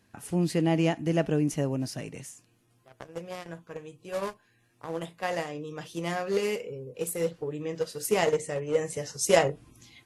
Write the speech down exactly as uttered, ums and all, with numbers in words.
funcionaria de la provincia de Buenos Aires. La pandemia nos permitió a una escala inimaginable eh, ese descubrimiento social, esa evidencia social.